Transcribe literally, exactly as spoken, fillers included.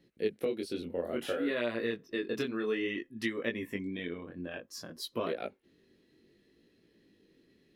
it focuses more on Which, her. Yeah, it, it it didn't really do anything new in that sense, but yeah.